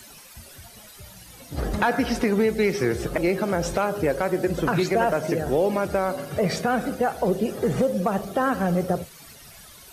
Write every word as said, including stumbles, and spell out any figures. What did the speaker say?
Άτυχη στιγμή επίσης. Είχαμε αστάθεια, κάτι δεν σου βγήκε με τα σηκώματα. Αισθάνθηκα ότι δεν πατάγανε τα